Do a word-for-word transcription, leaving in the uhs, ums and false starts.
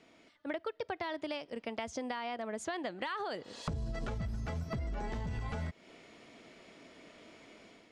നമ്മുടെ കുട്ടിപ്പട്ടാളത്തിലെ ഒരു കണ്ടസ്റ്റന്റ് ആയ നമ്മുടെ സ്വന്തം രാഹുൽ.